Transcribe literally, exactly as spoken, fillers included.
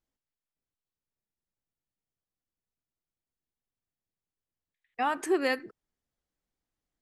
然后特别